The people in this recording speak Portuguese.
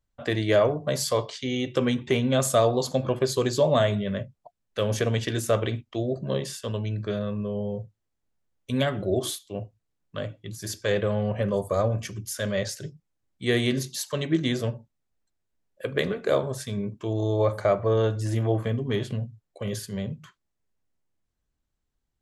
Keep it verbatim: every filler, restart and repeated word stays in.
material, mas só que também tem as aulas com professores online, né? Então, geralmente eles abrem turmas, se eu não me engano, em agosto, né? Eles esperam renovar um tipo de semestre e aí eles disponibilizam. É bem legal, assim, tu acaba desenvolvendo mesmo conhecimento.